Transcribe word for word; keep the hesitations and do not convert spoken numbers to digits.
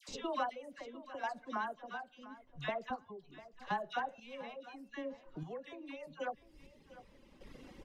विश्व वाले संयुक्त राष्ट्र महासभा की बैठक होगी। खास बात ये है कि इस वोटिंग में